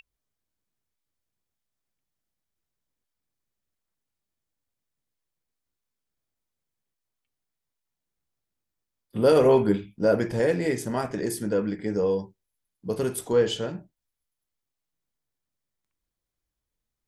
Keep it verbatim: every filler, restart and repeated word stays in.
لا يا راجل، لا بيتهيألي سمعت الاسم ده قبل كده. اه، بطلة سكواش، ها؟